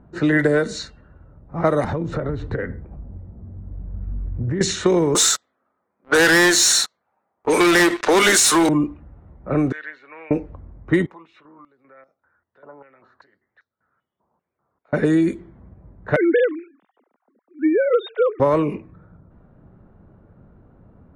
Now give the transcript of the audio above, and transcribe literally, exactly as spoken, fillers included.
leaders are house arrested. This shows there is only police rule and there is no people's rule in the Telangana state. I condemn the arrest of all